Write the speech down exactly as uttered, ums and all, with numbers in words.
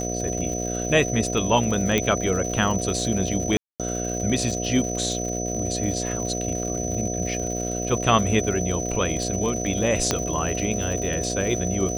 said he. "Let Mister Longman make up your accounts as soon as you will, and Missus Jukes, who is his housekeeper in Lincolnshire, shall come hither in your place, and won't be less obliging, I dare say, than you have